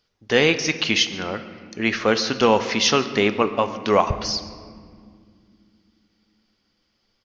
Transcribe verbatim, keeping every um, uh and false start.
The executioner refers to the official table of drops.